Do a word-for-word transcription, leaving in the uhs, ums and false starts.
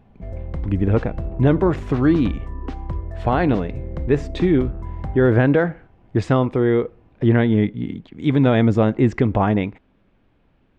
we'll give you the hookup. Number three, finally, this too, you're a vendor, you're selling through, you know, you, you even though Amazon is combining